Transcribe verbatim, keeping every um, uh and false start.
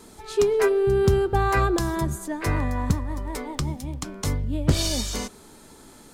you by my side.